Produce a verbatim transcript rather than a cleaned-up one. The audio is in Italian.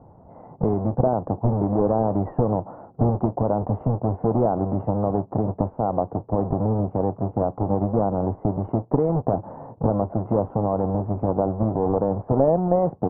eh, di Prato, quindi gli orari sono venti e quarantacinque feriali, diciannove e trenta sabato, poi domenica replica pomeridiana alle sedici e trenta, drammaturgia sonora e musica dal vivo Lorenzo Lemme.